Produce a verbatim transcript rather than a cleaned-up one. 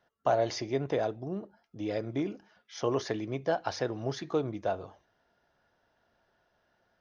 Para el siguiente álbum, The Anvil, solo se limita a ser un músico invitado.